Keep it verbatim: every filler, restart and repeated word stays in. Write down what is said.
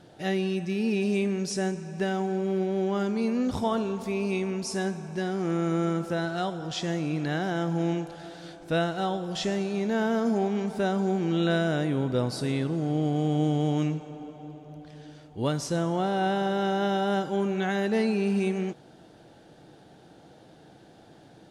أيديهم سدا ومن خلفهم سدا فأغشيناهم فأغشيناهم فهم لا يبصرون وسواء عليهم